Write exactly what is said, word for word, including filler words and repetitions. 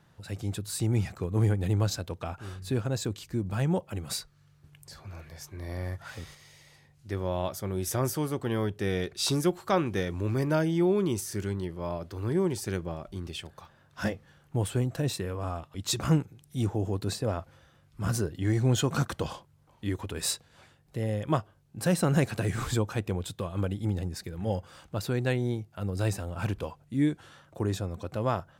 最近ちょっと睡眠薬を飲むようになりましたとか、うん、そういう話を聞く場合もあります。そうなんですね、はい、ではその遺産相続において親族間で揉めないようにするにはどのようにすればいいんでしょうか。はい、もうそれに対しては一番いい方法としてはまず遺言書を書くということです。で、まあ財産ない方は遺言書を書いてもちょっとあんまり意味ないんですけども、まあ、それなりにあの財産があるという高齢者の方は